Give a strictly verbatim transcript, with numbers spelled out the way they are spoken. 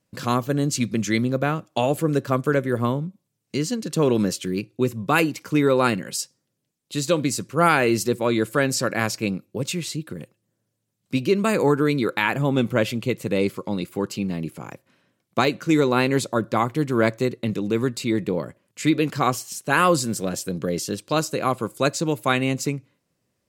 confidence you've been dreaming about, all from the comfort of your home, isn't a total mystery with Byte clear aligners. Just don't be surprised if all your friends start asking, what's your secret? Begin by ordering your at-home impression kit today for only fourteen ninety-five dollars. Byte clear aligners are doctor-directed and delivered to your door. Treatment costs thousands less than braces, plus they offer flexible financing